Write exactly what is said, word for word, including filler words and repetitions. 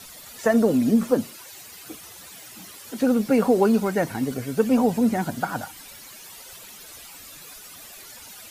煽动民愤。这个背后我一会儿再谈这个事，这背后风险很大的。